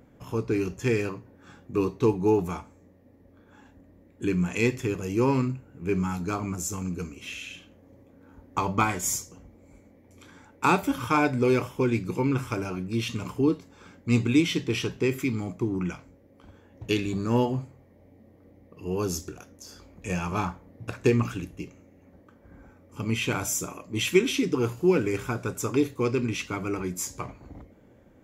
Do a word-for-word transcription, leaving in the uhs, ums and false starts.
פחות או יותר באותו גובה, למעט הריון ומאגר מזון גמיש. ארבע עשרה. אף אחד לא יכול לגרום לך להרגיש נחות מבלי שתשתף עמו פעולה. אלינור רוזבלט. הערה, אתם מחליטים. חמישה עשר. בשביל שידרכו עליך אתה צריך קודם לשכב על הרצפה.